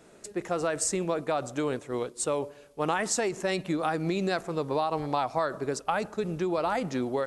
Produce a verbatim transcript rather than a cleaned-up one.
because I've seen what God's doing through it. So when I say thank you, I mean that from the bottom of my heart, because I couldn't do what I do were